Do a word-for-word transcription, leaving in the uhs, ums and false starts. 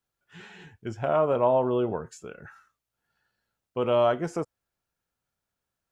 is how that all really works there. But uh, I guess that's